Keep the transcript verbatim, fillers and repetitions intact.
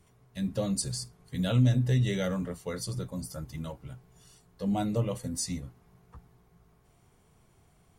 Entonces, finalmente llegaron refuerzos de Constantinopla, tomando la ofensiva.